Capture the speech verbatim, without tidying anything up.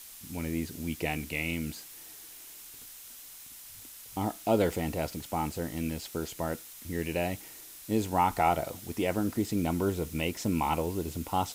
one of these weekend games. Our other fantastic sponsor in this first part here today is Rock Auto. With the ever-increasing numbers of makes and models, it is impossible